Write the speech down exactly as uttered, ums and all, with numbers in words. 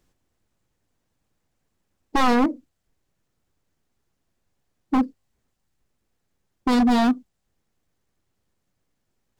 हम्म। हम्म। हम्म।